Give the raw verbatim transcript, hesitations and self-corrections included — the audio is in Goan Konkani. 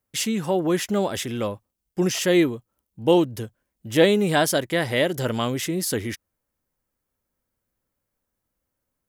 ऋषी हो वैष्णव आशिल्लो, पूण शैव, बौध्द, जैन ह्या सारक्या हेर धर्मांविशीं सहिश्णुताय दाखयतालो.